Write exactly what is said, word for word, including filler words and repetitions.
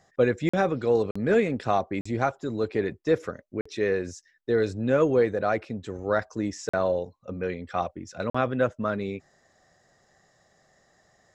But if you have a goal of a million copies, you have to look at it different, which is there is no way that I can directly sell a million copies. I don't have enough money.